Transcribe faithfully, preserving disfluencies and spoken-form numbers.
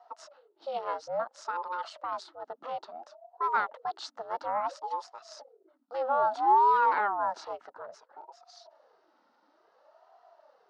He has not signed an express with a patent, without which the letter is useless. Divulge me and I will take the consequences.